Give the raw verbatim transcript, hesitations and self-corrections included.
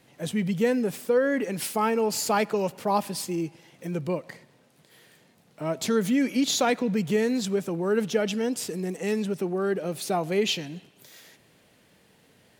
as we begin the third and final cycle of prophecy in the book. Uh, to review, each cycle begins with a word of judgment and then ends with a word of salvation.